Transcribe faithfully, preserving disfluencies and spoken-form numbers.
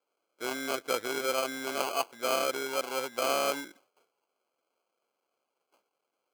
ثم كثيرا من الأحبار والرهبان